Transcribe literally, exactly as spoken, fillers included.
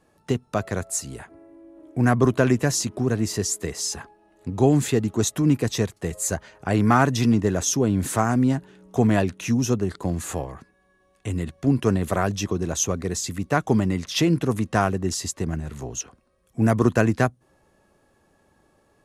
teppacrazia, una brutalità sicura di se stessa, gonfia di quest'unica certezza, ai margini della sua infamia come al chiuso del comfort, e nel punto nevralgico della sua aggressività come nel centro vitale del sistema nervoso. Una brutalità